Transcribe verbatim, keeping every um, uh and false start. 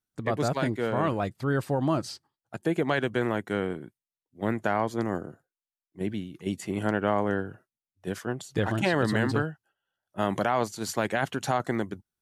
about that, I think, like, a, for like three or four months. I think it might have been like a one thousand or maybe eighteen hundred dollar difference. difference. I can't remember, um, but I was just like, after talking to